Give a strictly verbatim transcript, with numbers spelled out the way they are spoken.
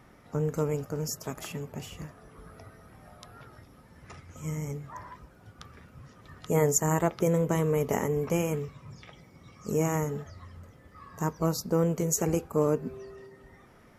ongoing construction pa siya. Yan. Yan, sa harap din ng bahay may daan din. Yan. Tapos doon din sa likod,